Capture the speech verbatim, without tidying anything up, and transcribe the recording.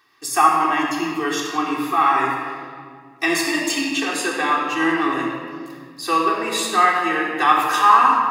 Psalm one nineteen, verse twenty-five. And it's going to teach us about journaling. So let me start here. Davka